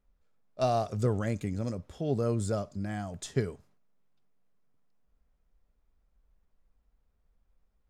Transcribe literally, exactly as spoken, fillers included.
uh, the rankings. I'm going to pull those up now too.